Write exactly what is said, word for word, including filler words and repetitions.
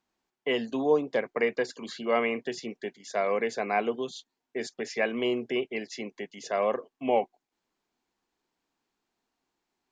El dúo interpreta exclusivamente sintetizadores análogos, especialmente el sintetizador Moog.